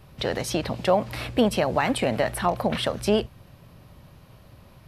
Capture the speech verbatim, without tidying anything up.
者的系统中，并且完全的操控手机。